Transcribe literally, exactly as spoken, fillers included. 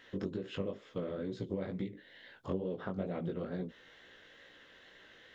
كنت ضيف شرف آه، يوسف وهبي، هو ومحمد عبد الوهاب.